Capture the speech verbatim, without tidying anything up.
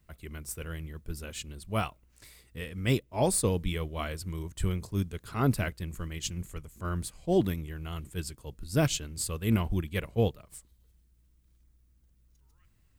documents that are in your possession as well. It may also be a wise move to include the contact information for the firms holding your non-physical possessions so they know who to get a hold of.